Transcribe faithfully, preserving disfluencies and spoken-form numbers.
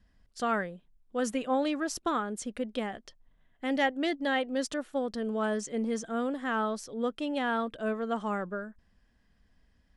"Sorry," was the only response he could get, and at midnight Mister Fulton was in his own house looking out over the harbor.